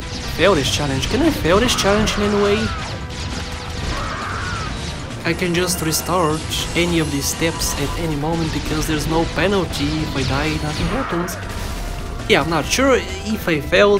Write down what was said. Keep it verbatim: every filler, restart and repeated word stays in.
Fail this challenge. Can I fail this challenge in any way? I can just restart any of these steps at any moment because there's no penalty. If I die, nothing happens. Yeah, I'm not sure if I failed